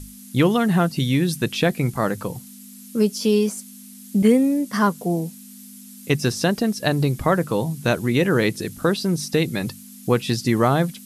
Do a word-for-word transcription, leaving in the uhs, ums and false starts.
You'll learn how to use the checking particle, which is 는다고. It's a sentence-ending particle that reiterates a person's statement which is derived